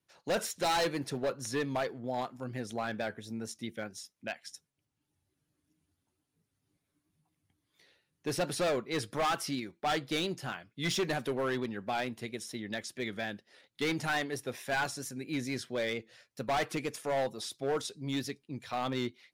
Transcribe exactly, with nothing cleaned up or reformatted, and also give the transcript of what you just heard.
Let's dive into what Zim might want from his linebackers in this defense next. This episode is brought to you by Game Time. You shouldn't have to worry when you're buying tickets to your next big event. Game Time is the fastest and the easiest way to buy tickets for all the sports, music, and comedy